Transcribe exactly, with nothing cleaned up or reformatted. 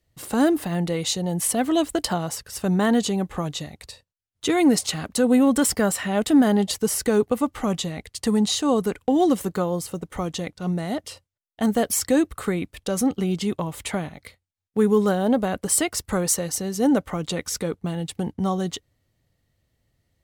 firm foundation and several of the tasks for managing a project. During this chapter, we will discuss how to manage the scope of a project to ensure that all of the goals for the project are met and that scope creep doesn't lead you off track. We will learn about the six processes in the project scope management knowledge